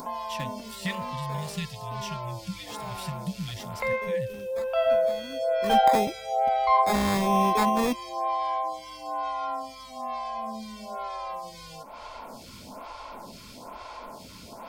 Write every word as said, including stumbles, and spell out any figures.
Че, всем бросать это волшебное поле, чтобы все думали, что нас такая.